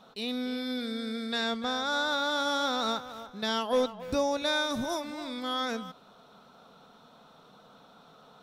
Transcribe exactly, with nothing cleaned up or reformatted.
إنما نعد لهم عد